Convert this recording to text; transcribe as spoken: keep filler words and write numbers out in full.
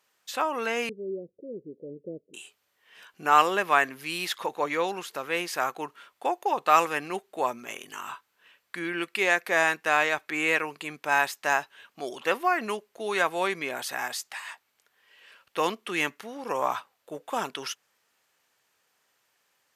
Saul leivoi ja kuusikon käpi. Nalle vain viis koko joulusta veisaa, kun koko talven nukkua meinaa. Kylkeä kääntää ja pierunkin päästää, muuten vain nukkuu ja voimia säästää. Tonttujen puuroa kukaan tus